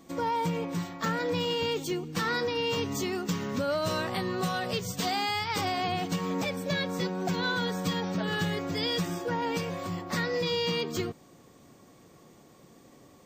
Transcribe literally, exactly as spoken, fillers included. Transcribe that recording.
I need you, I need you more and more each day. It's not supposed to hurt this way. I need you.